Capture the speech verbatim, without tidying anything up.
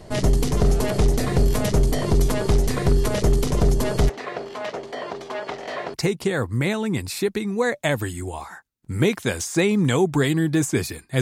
Take care of mailing and shipping wherever you are. Make the same no-brainer decision as